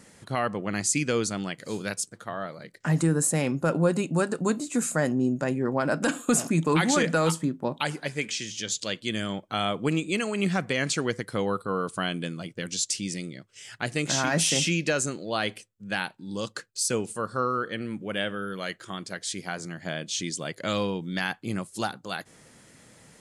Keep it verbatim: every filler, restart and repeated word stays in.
car, but when I see those, I'm like, oh, that's the car I like. I do the same. But what did what what did your friend mean by you're one of those people? Actually, who are those people? I, I think she's just like, you know, uh, when you you know when you have banter with a coworker or a friend and like they're just teasing you. I think she uh, I she doesn't like that look. So for her, in whatever like context she has in her head, she's like, oh, Matt, you know, flat black.